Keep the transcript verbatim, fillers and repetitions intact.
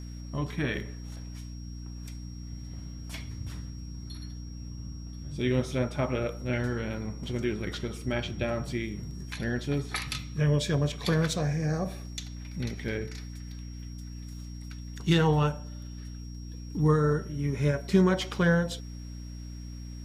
Okay. So you're going to sit on top of that there, and what you're going to do is like just going to smash it down and see clearances. Yeah, I want to see how much clearance I have. Okay. You don't want where you have too much clearance